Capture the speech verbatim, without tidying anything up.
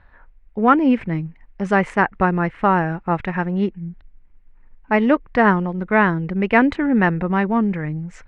One evening, as I sat by my fire after having eaten, I looked down on the ground and began to remember my wanderings.